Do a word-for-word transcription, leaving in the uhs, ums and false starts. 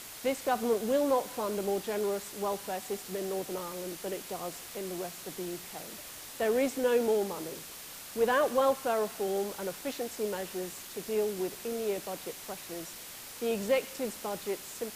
This government will not fund a more generous welfare system in Northern Ireland than it does in the rest of the U K. There is no more money. Without welfare reform and efficiency measures to deal with in-year budget pressures, the Executive's budget simply